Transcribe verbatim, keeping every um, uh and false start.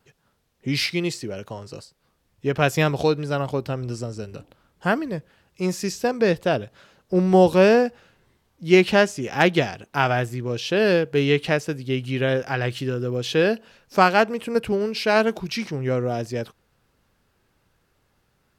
هیچکی نیستی برای کانزاس، یه پسی هم به خودت میزنن خودت هم میندازن زندان. همینه، این سیستم بهتره. اون موقع یه کسی اگر عوضی باشه به یه کس دیگه گیره الکی داده باشه، فقط میتونه تو اون شهر کوچیک اون یارو رو اذیت کنه.